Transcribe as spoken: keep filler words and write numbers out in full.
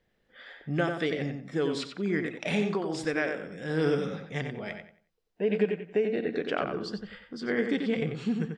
nothing, and those weird angles that I, ugh, anyway. They did a good, they did a good job. It was, it was a very good game.